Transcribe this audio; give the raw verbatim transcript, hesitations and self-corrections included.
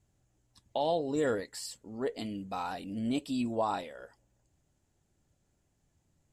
All lyrics written by Nicky Wire.